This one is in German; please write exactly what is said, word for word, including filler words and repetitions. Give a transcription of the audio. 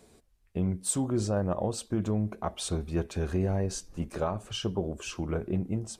Im Zuge seiner Ausbildung absolvierte Reheis die Graphische Berufsschule in Innsbruck.